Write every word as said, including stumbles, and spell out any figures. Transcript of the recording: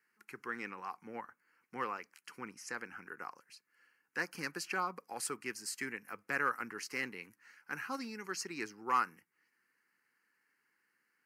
could bring in a lot more, more like twenty-seven hundred dollars. That campus job also gives the student a better understanding on how the university is run.